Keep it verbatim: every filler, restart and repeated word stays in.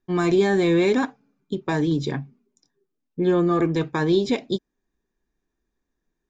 María de Vera y Padilla, Leonor de Padilla y